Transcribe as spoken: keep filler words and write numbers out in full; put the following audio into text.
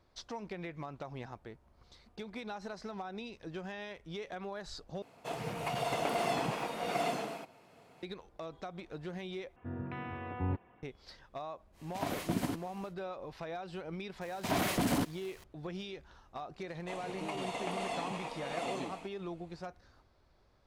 strong candidate मानता हूं यहाँ पे, क्योंकि नासिर असलम वानी जो हैं ये एमओएस हो, लेकिन तब जो हैं ये मोहम्मद फयाज जो अमीर फयाज जो है ये वही आ, के रहने वाले हैं, उनसे इन्होंने काम भी किया है और वहाँ पे ये लोगों के साथ